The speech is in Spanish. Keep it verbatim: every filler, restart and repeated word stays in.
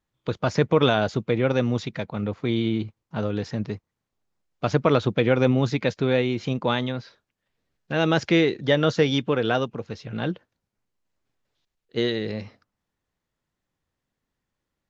Pues pasé por la superior de música cuando fui adolescente. Pasé por la superior de música, estuve ahí cinco años. Nada más que ya no seguí por el lado profesional. Eh,